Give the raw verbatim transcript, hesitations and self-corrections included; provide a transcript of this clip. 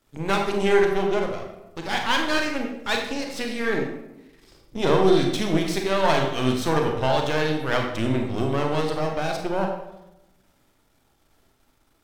Nothing here to feel good about. Like, I, I'm not even, I can't sit here and, you know, was it two weeks ago, I, I was sort of apologizing for how doom and gloom I was about basketball.